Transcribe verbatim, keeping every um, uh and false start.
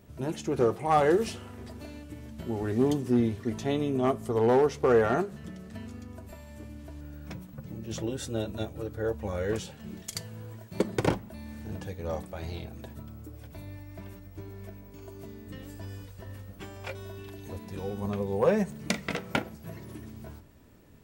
Next, with our pliers, we'll remove the retaining nut for the lower spray arm. We'll just loosen that nut with a pair of pliers and take it off by hand. Let the old one out of the way.